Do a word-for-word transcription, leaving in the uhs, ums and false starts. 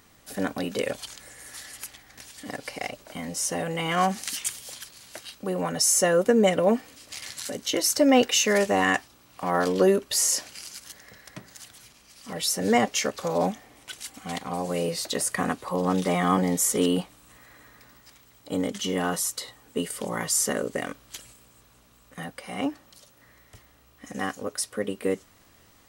Definitely do. Okay, and so now we want to sew the middle, but just to make sure that our loops are symmetrical, I always just kind of pull them down and see and adjust before I sew them. Okay, and that looks pretty good